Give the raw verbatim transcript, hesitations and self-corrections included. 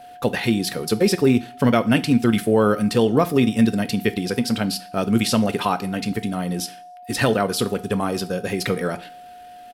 called the Hays Code. So basically, from about nineteen thirty-four until roughly the end of the nineteen fifties, I think sometimes uh, the movie Some Like It Hot in nineteen fifty-nine is is held out as sort of like the demise of the, the Hays Code era.